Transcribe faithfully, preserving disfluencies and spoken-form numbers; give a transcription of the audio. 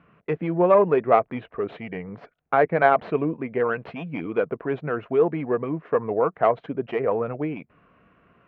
If you will only drop these proceedings, I can absolutely guarantee you that the prisoners will be removed from the workhouse to the jail in a week.